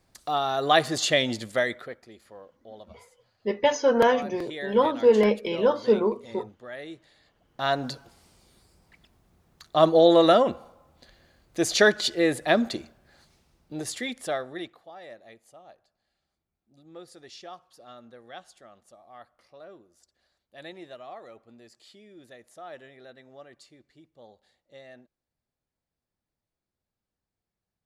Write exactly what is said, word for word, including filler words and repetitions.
Uh, life has changed very quickly for all of us. Les personnages de Lanzelet et Lancelot sont... And I'm all alone. This church is empty. And the streets are really quiet outside. Most of the shops and the restaurants are, are closed. And any that are open, there's queues outside, only letting one or two people in.